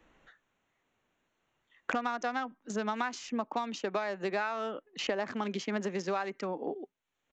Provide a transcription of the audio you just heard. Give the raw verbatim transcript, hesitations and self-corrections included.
כלומר, אתה אומר, זה ממש מקום שבו האתגר של איך מנגישים את זה ויזואלית, הוא,